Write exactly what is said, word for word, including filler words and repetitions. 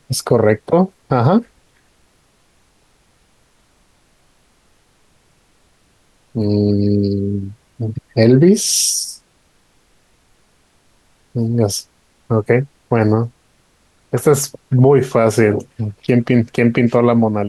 Es correcto. Ajá. Mm, Elvis. Vengas. Ok, bueno. Esta es muy fácil. ¿Quién, pin- quién pintó la Mona